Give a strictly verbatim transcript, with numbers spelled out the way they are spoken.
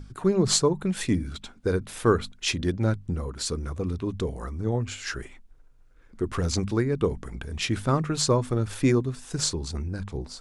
The queen was so confused that at first she did not notice another little door in the orange tree. But presently it opened, and she found herself in a field of thistles and nettles.